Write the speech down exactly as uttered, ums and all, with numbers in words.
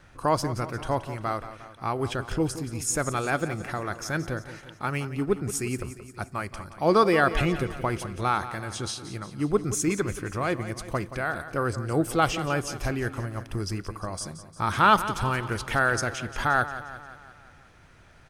crossings that they're talking about, uh, which are close to the seven eleven in Cowlack Centre, I mean, you wouldn't see them at night time. Although they are painted white and black, and it's just, you know, you wouldn't see them if you're driving. It's quite dark. There is no flashing lights to tell you you're coming up to a zebra crossing. Uh, half the time, there's cars actually parked